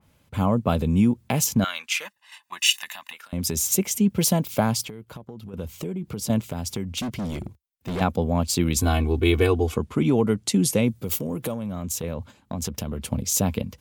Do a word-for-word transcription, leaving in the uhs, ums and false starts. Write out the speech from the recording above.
powered by the new S nine chip, which the company claims is sixty percent faster, coupled with a thirty percent faster G P U. The Apple Watch Series nine will be available for pre-order Tuesday before going on sale on September twenty-second.